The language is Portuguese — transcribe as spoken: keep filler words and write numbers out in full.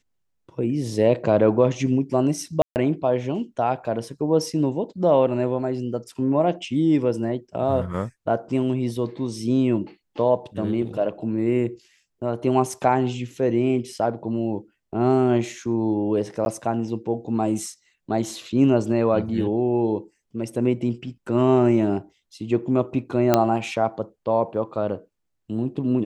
Pois é, cara, eu gosto de ir muito lá nesse Bahrein pra jantar, cara. Só que eu vou assim, não vou toda hora, né? Eu vou mais em datas comemorativas, né? E tal. Aham. Lá tem um risotozinho top também pro Hum, cara comer. Lá tem umas carnes diferentes, sabe? Como ancho, essa- aquelas carnes um pouco mais, mais finas, né? O uhum. aguiô, mas também tem picanha. Esse dia eu comi uma picanha lá na chapa top, ó, cara. Muito, muito.